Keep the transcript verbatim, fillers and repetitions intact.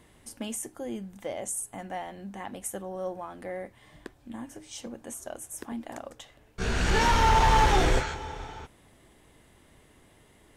It's basically this, and then that makes it a little longer. I'm not exactly sure what this does. Let's find out.